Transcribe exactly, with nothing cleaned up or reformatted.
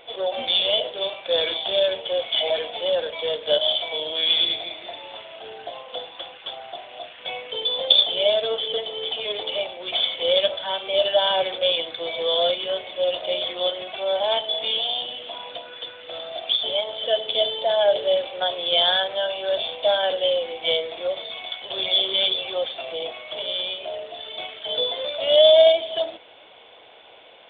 Tengo miedo perderte, perderte de hoy. Quiero sentirte muy cerca, mirarme en tus ojos, verte junto a ti. Piensa que tal vez mañana yo estaré en Dios, y yo sé ti.